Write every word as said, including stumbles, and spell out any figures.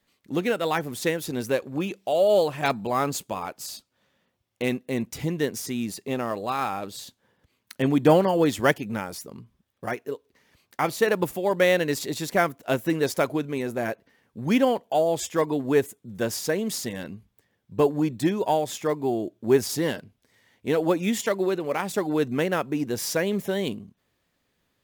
looking at the life of Samson is that we all have blind spots and, and tendencies in our lives, and we don't always recognize them, right? I've said it before, man, and it's, it's just kind of a thing that stuck with me, is that we don't all struggle with the same sin, but we do all struggle with sin. You know, what you struggle with and what I struggle with may not be the same thing,